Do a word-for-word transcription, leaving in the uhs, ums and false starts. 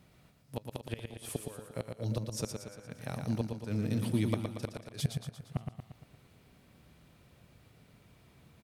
wat, wat regels voor, uh, om dat, uh, ja, om dat in een goede baan te leiden.